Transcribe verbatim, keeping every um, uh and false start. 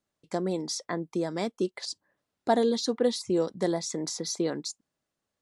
Medicaments antiemètics per a la supressió de les sensacions.